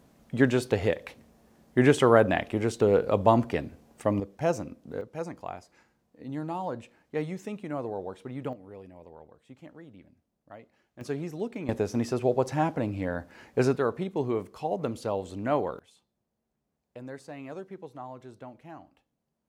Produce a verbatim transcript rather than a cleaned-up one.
you're just a hick. You're just a redneck. You're just a, a bumpkin from the peasant, the peasant class. In your knowledge, yeah, you think you know how the world works, but you don't really know how the world works. You can't read even, right? And so he's looking at this and he says, well, what's happening here is that there are people who have called themselves knowers, and they're saying other people's knowledges don't count.